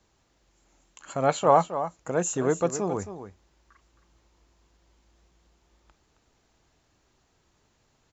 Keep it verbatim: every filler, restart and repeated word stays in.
хорошо красивый поцелуй